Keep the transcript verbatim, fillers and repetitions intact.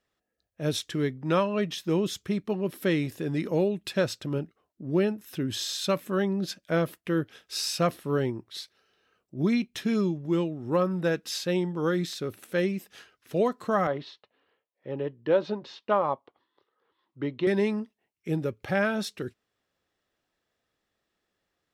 as to acknowledge those people of faith in the Old Testament went through sufferings after sufferings. We too will run that same race of faith for Christ, and it doesn't stop beginning in the past or